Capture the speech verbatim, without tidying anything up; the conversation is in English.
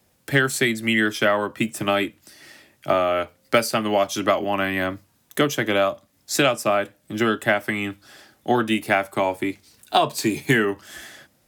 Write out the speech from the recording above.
Perseids meteor shower peaked tonight. Uh, best time to watch is about one a.m. Go check it out. Sit outside. Enjoy your caffeine or decaf coffee. Up to you.